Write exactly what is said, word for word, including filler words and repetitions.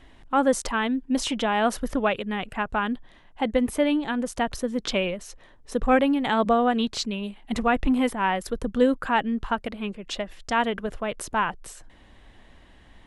All this time, Mister Giles, with the white nightcap on, had been sitting on the steps of the chaise, supporting an elbow on each knee, and wiping his eyes with a blue cotton pocket handkerchief dotted with white spots.